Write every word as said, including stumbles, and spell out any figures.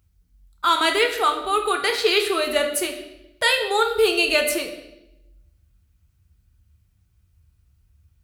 আমাদের সম্পর্কটা শেষ হয়ে যাচ্ছে, তাই মন ভেঙে গেছে।